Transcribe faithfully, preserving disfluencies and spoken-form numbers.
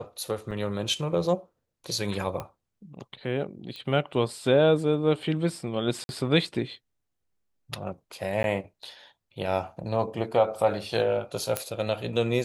zwölf Millionen Menschen oder so. Deswegen Java. Okay, ich merke, du hast sehr, sehr, sehr viel Wissen, weil es ist richtig. Okay. Ja, nur Glück gehabt, weil ich äh, des Öfteren nach Indonesien